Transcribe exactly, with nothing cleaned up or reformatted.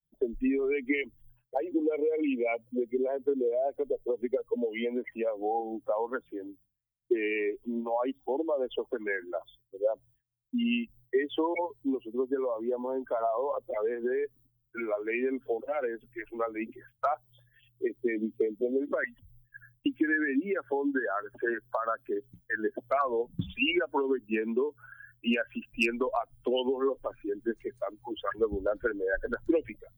en el sentido de que hay una realidad de que las enfermedades catastróficas, como bien decía vos, Gustavo, recién, eh, no hay forma de sostenerlas, ¿verdad? Y eso nosotros ya lo habíamos encarado a través de la ley del FONARES, que es una ley que está este, vigente en el país y que debería fondearse para que el Estado siga proveyendo y asistiendo a todos los pacientes que están cursando una enfermedad catastrófica.